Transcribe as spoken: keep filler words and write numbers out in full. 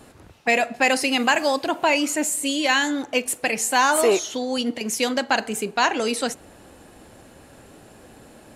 Pero, pero sin embargo, otros países sí han expresado sí. su intención de participar. Lo hizo